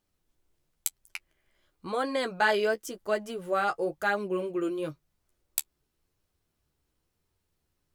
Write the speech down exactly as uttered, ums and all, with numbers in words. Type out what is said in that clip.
Mon bayo ti Cote d'Ivoire oka ngulu-ngulu nio.